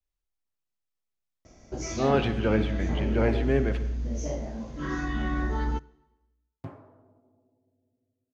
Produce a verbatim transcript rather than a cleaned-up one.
Non, j'ai vu le résumé. J'ai vu le résumé, mais